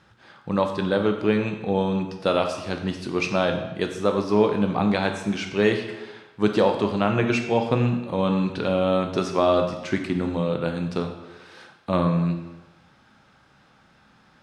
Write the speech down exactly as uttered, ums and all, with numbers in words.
und auf den Level bringen und da darf sich halt nichts überschneiden. Jetzt ist aber so, in einem angeheizten Gespräch wird ja auch durcheinander gesprochen und äh, das war die tricky Nummer dahinter. Ähm,